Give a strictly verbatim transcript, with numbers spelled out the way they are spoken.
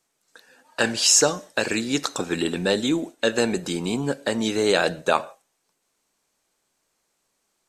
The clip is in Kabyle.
Ameksa err-iyi-d qbel lmal-iw ad am-d-inin anida iɛedda.